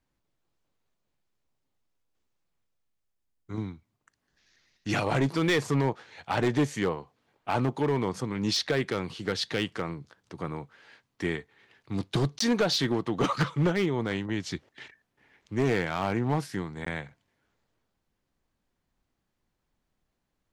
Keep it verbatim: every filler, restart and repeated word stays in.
うん。いや、割とね、その、あれですよ。あの頃のその西海岸、東海岸とかの、で、もうどっちが仕事がないようなイメージ、ねえ、ありますよね。